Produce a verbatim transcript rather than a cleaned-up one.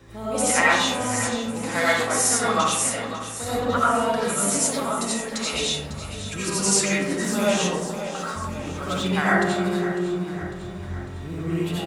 His actions, encouraged by so much sin, form a consistent interpretation. He will strengthen his emotional, character.